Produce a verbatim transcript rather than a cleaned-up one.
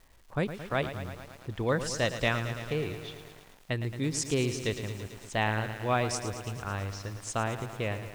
Quite frightened, the dwarf set down the cage, and the goose gazed at him with sad, wise-looking eyes and sighed again.